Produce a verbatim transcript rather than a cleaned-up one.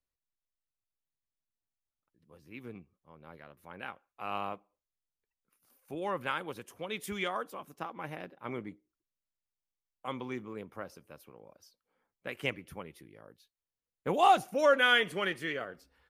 Was it even? Oh, now I got to find out. Uh, four of nine. Was it twenty-two yards off the top of my head? I'm going to be unbelievably impressed if that's what it was. That can't be twenty-two yards. It was four of nine, twenty-two yards.